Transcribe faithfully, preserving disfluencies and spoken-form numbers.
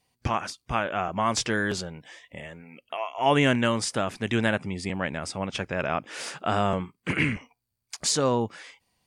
pos, uh, monsters and and all the unknown stuff. They're doing that at the museum right now, so I want to check that out. Um, so